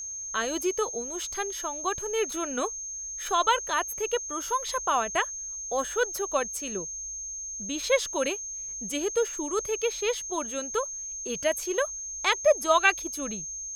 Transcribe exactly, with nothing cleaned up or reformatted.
আয়োজিত অনুষ্ঠান সংগঠনের জন্য সবার কাছ থেকে প্রশংসা পাওয়াটা অসহ্যকর ছিল, বিশেষ করে যেহেতু শুরু থেকে শেষ পর্যন্ত এটা ছিল একটা জগাখিচুড়ি।